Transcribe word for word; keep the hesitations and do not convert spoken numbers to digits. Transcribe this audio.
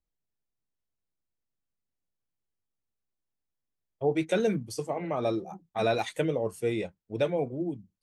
هو بيتكلم بصفة عامة على ال- على الأحكام العرفية، وده موجود